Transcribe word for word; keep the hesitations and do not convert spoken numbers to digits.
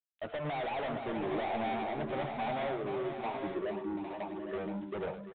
اسمع العالم كله، لا انا ممكن اسمع انا وصاحبي اللي جنبي وصاحبي التاني كده.